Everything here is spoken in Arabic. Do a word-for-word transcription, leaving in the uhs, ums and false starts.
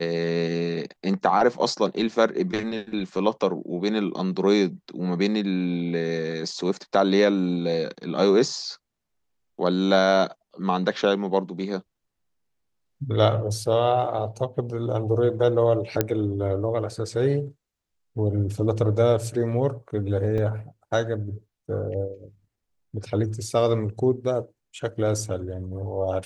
آه، انت عارف اصلا ايه الفرق بين الفلاتر وبين الاندرويد وما بين ال- السويفت بتاع اللي هي الاي او اس، ولا ما عندكش علم برضو بيها؟ لا، بس هو أعتقد الأندرويد ده اللي هو الحاجة اللغة الأساسية، والفلاتر ده فريم ورك اللي هي حاجة بت... بتخليك تستخدم الكود بقى بشكل أسهل يعني. هو